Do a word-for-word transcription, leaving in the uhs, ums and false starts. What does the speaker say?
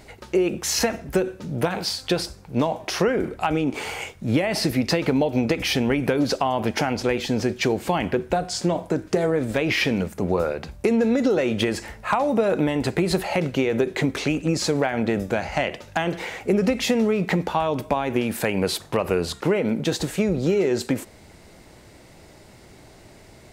Except that that's just not true. I mean, yes, if you take a modern dictionary, those are the translations that you'll find, but that's not the derivation of the word. In the Middle Ages, halberd meant a piece of headgear that completely surrounded the head, and in the dictionary compiled by the famous Brothers Grimm just a few years before